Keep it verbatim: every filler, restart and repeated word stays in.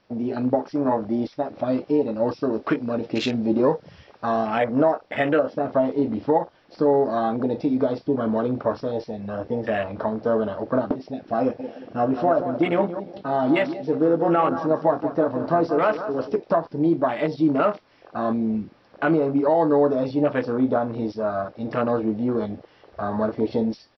the unboxing of the SnapFire eight and also a quick modification video. Uh, I've not handled a SnapFire eight before, so uh, I'm going to take you guys through my modding process and uh, things that I encounter when I open up this SnapFire. Now before I continue, uh, yes, it's available now in Singapore. I picked it up from Toys R Us. It was tipped off to me by S G Nerf. Um, I mean, we all know that S G Nerf has already done his uh, internals review and uh, modifications